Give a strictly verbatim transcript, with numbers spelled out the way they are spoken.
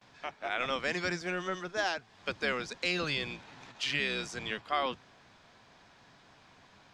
I don't know if anybody's going to remember that, but there was alien jizz in your Carl